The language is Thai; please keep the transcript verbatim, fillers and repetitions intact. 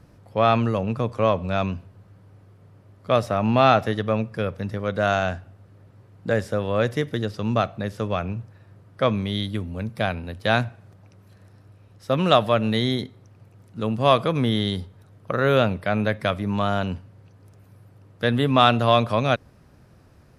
ความหลงเข้าครอบงำก็สามารถที่จะบังเกิดเป็นเทวดาได้เสวยทิพยสมบัติในสวรรค์ก็มีอยู่เหมือนกันนะจ๊ะสำหรับวันนี้หลวงพ่อก็มีเรื่องกันดกวิมานเป็นวิมานทองของ